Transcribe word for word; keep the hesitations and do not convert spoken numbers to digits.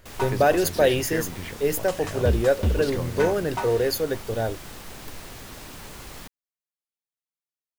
En varios países, esta popularidad redundó en el progreso electoral.